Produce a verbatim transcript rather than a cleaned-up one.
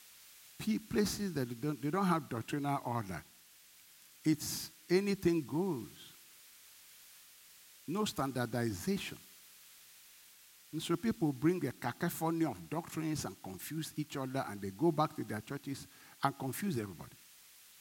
places that they don't, they don't have doctrinal order. It's anything goes. No standardization. And so people bring a cacophony of doctrines and confuse each other, and they go back to their churches and confuse everybody.